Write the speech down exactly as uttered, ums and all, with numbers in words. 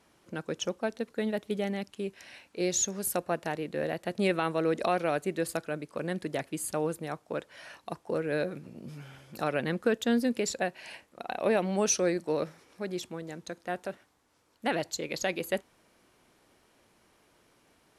hogy sokkal több könyvet vigyenek ki, és hosszabb határidőre. Tehát nyilvánvaló, hogy arra az időszakra, amikor nem tudják visszahozni, akkor, akkor ö, arra nem kölcsönzünk, és ö, olyan mosolygó, hogy is mondjam csak, tehát nevetséges egészet.